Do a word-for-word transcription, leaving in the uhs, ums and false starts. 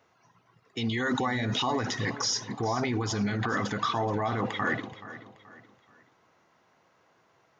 In Uruguayan politics, Guani was a member of the Colorado Party.